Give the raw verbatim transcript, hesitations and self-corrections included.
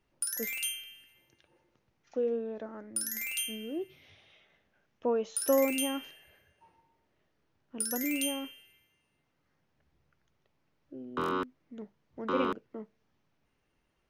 poi Estonia, Albania, no, Montenegro, no,